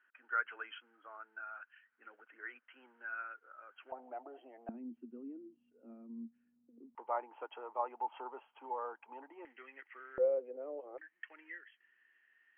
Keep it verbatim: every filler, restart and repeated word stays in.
Congratulations on, uh, you know, with your eighteen uh, uh, sworn members and your nine civilians, um, providing such a valuable service to our community and doing it for, uh, you know, one hundred twenty years.